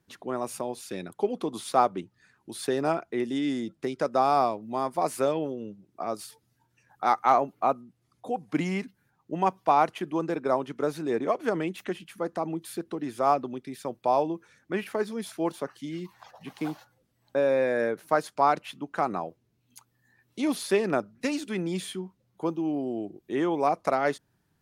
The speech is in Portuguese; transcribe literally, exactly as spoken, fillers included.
com relação ao Senna. Como todos sabem, o Senna ele tenta dar uma vazão, as, a, a, a cobrir uma parte do underground brasileiro. E obviamente que a gente vai estar muito setorizado, muito em São Paulo, mas a gente faz um esforço aqui de quem é, faz parte do canal. E o Senna, desde o início, quando eu lá atrás